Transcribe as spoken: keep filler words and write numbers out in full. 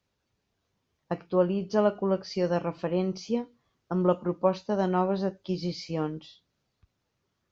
Actualitza la col·lecció de referència amb la proposta de noves adquisicions.